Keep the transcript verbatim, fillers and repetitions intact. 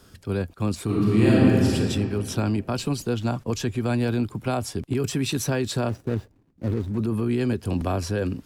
które konsultujemy z przedsiębiorcami, patrząc też na oczekiwania rynku pracy. I oczywiście cały czas też rozbudowujemy tą bazę